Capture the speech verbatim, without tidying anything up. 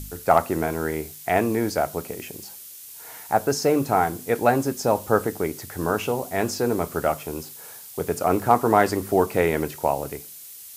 documentary, and news applications. At the same time, it lends itself perfectly to commercial and cinema productions with its uncompromising four K image quality.